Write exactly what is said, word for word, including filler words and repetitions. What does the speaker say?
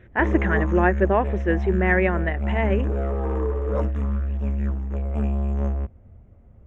That's the kind of life with officers who marry on their pay.